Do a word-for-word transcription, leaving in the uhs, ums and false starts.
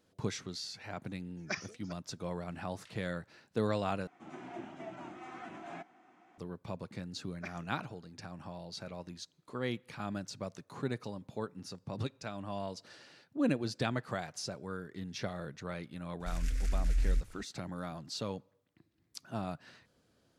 push was happening a few months ago around healthcare, there were a lot of the Republicans who are now not holding town halls had all these great comments about the critical importance of public town halls when it was Democrats that were in charge, right? You know, around Obamacare the first time around. So, uh,